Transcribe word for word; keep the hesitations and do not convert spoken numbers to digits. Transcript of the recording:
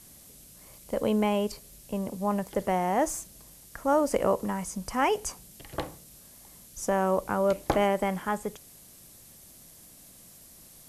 that we made in one of the bears, close it up nice and tight. So our bear then has a